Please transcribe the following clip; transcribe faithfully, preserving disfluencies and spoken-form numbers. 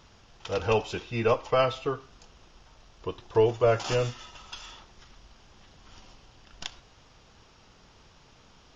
That helps it heat up faster. Put the probe back in.